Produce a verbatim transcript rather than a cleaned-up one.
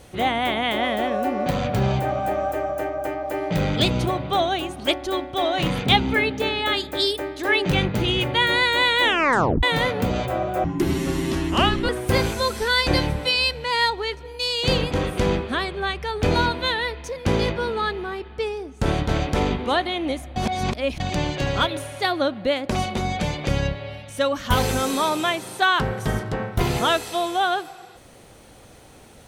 Them. Little boys, little boys, every day I eat, drink, and pee them. I'm a simple kind of female with needs. I'd like a lover to nibble on my biz. But in this day, I'm celibate. So how come all my socks are full of